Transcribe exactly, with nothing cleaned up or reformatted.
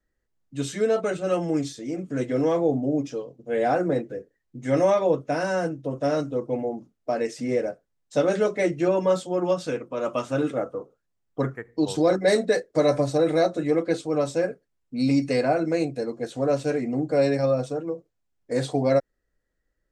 Yo soy una persona muy simple, yo no hago mucho, realmente. Yo no hago tanto, tanto como pareciera. ¿Sabes lo que yo más suelo hacer para pasar el rato? Porque ¿Qué cosa? usualmente para pasar el rato yo lo que suelo hacer, literalmente lo que suelo hacer y nunca he dejado de hacerlo, es jugar.